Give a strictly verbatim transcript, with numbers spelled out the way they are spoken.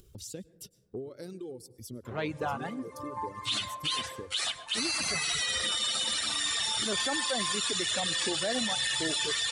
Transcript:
sett. Och ändå som jag kan Raidane. Jag trodde att you know, sometimes we should become so very much focused